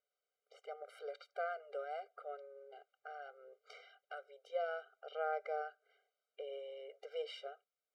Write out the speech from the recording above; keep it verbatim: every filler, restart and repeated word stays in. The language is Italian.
stiamo flirtando eh, con um, avidya, raga e dvesha,